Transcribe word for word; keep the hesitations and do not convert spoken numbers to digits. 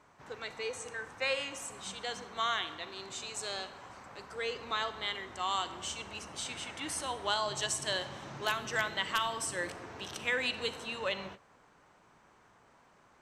put my face in her face, and she doesn't mind. I mean, she's a, a great mild-mannered dog, and she'd be she should do so well just to lounge around the house or be carried with you and